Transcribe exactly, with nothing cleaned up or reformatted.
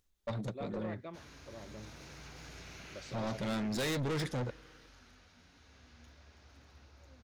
لوحدك لا ولا تبع ايه؟ الجامعة، تبع الجامعة، بس اه، تمام، زي بروجكت.